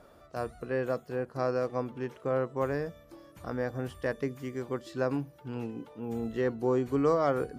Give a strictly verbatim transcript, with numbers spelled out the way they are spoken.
তারপরে রাত্রের খাওয়া দাওয়া কমপ্লিট করার পরে আমি এখন স্ট্যাটিক জিকে করছিলাম, যে বইগুলো আর